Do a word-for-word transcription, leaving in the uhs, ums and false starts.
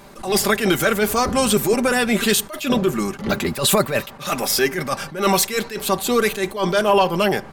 Alles strak in de verf en foutloze voorbereiding, geen spatje op de vloer. Dat klinkt als vakwerk. Ah, dat is zeker. Dat. Mijn maskeertape zat zo recht, hij kwam bijna laten hangen.